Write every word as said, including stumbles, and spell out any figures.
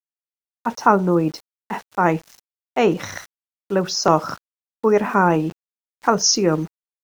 Atalnwyd, effaith, eich, glywsoch, hwyrhau, calsiwm.